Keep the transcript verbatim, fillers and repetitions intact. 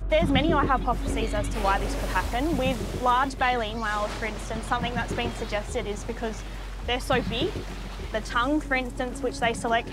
There's many hypotheses as to why this could happen. With large baleen whales, for instance, something that's been suggested is because they're so big. The tongue, for instance, which they select,